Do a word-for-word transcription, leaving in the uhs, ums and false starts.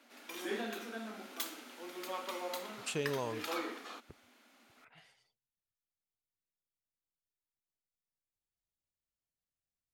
Chainlong.